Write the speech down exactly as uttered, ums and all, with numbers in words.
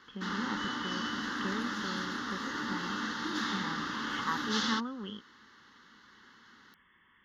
to a new episode of Scary Stories with Clay, and happy Halloween.